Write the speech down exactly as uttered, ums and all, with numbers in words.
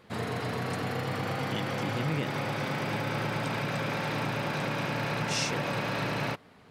Yeah, do him again. Shit.